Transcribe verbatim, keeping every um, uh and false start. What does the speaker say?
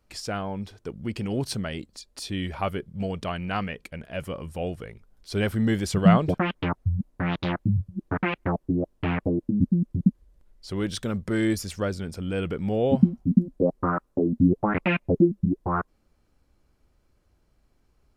sound that we can automate to have it more dynamic and ever evolving. So if we move this around, so we're just going to boost this resonance a little bit more.